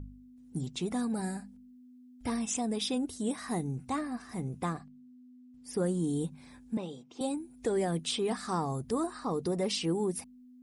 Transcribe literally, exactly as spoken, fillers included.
你知道吗？大象的身体很大很大，所以每天都要吃好多好多的食物才